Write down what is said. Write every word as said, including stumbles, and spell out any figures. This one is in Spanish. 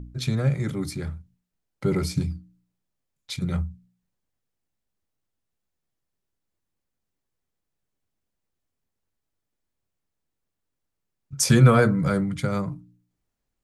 China y Rusia, pero sí, China. Sí, no, hay, hay mucha.